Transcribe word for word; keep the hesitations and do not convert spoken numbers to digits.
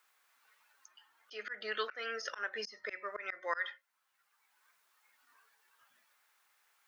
Do you ever doodle things on a piece of paper when you're bored?